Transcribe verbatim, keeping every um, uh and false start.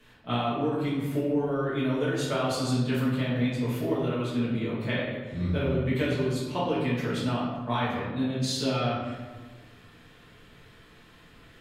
uh, working for, you know, their spouses in different campaigns before, that it was going to be okay. Mm-hmm. That it was, because it was public interest, not private. And it's, uh,